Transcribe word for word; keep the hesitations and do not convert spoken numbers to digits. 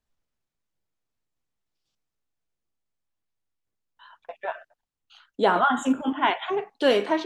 仰望星空派，它对它是